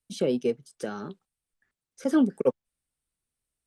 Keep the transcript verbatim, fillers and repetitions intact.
이게 진짜. 세상 부끄럽